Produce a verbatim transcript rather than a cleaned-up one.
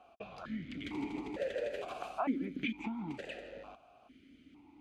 Ah, mais putain!